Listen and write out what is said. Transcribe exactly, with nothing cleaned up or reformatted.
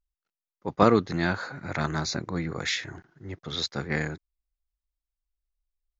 "Po paru dniach rana zagoiła się, nie pozostawiając